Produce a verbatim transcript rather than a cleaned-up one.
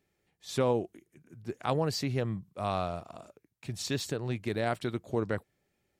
So th- I want to see him uh, consistently get after the quarterback.